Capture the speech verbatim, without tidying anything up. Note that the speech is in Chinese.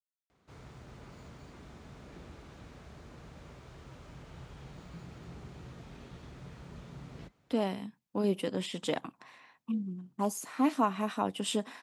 对，我也觉得是这样。嗯，还是还好还好，就是